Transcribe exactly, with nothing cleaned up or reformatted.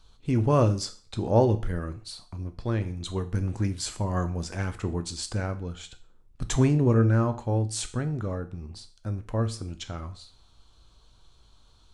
He was, to all appearance, on the plains where Ben Cleave's farm was afterwards established, between what are now called Spring Gardens and the parsonage house.